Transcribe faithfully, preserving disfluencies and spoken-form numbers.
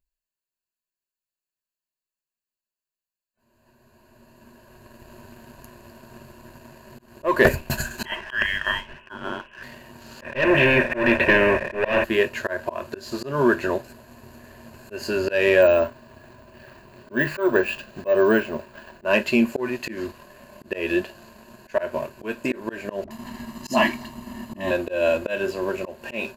Okay. M G forty-two Lafayette tripod. This is an original. This is a uh, refurbished but original nineteen forty-two dated tripod with the original sight, and uh, that is original paint.